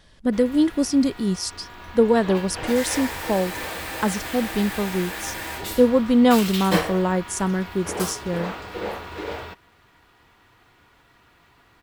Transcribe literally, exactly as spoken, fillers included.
But the wind was in the east, the weather was piercing cold, as it had been for weeks. There would be no demand for light summer goods this year.